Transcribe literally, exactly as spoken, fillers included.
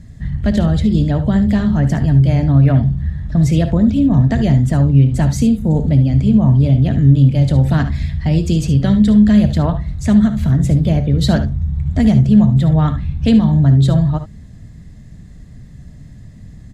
不再出現有關加害責任嘅內容。同時，日本天皇德仁就沿習先父明仁天皇二零一五年嘅做法，喺致辭當中加入咗深刻反省嘅表述。德仁天皇仲話，希望民眾可